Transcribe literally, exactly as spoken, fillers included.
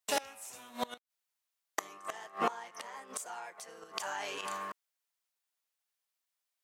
Think that my pants are too tight.